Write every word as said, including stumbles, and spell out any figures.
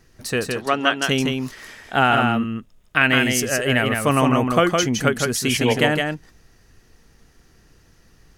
to, to, to run that team. team. Um, and, and he's, uh, you know, you know, a phenomenal, phenomenal coach and coach, coach the season again. again.